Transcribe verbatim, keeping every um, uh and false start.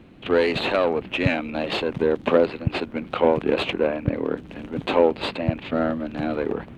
raised hell with Jim. They said their presidents had been called yesterday and they were had been told to stand firm, and now they were